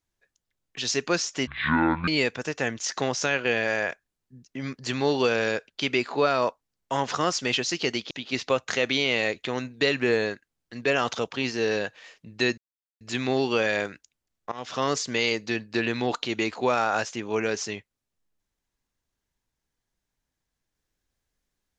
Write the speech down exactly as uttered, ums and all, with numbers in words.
Je sais pas si t'es euh, peut-être un petit concert euh, d'hum- d'humour euh, québécois en France, mais je sais qu'il y a des équipes qui se portent très bien, euh, qui ont une belle, euh, une belle entreprise euh, de d'humour euh, en France, mais de, de l'humour québécois à, à ce niveau-là aussi.